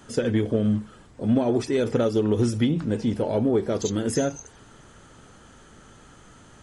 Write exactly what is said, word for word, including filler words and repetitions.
سأبيكم مو عوشت إيرترا زلو هزبي نتيجة عمو ويكاتو مأسيات